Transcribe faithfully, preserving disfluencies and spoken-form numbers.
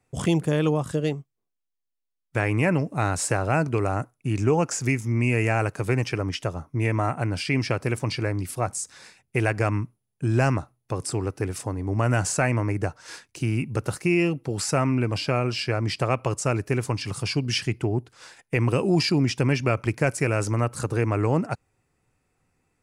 אורחים כאלו או אחרים. והעניין הוא, הסערה הגדולה היא לא רק סביב מי היה על הכוונת של המשטרה, מי הם האנשים שהטלפון שלהם נפרץ, אלא גם למה פרצו לטלפונים ומה נעשה עם המידע. כי בתחקיר פורסם למשל שהמשטרה פרצה לטלפון של חשוד בשחיתות, הם ראו שהוא משתמש באפליקציה להזמנת חדרי מלון,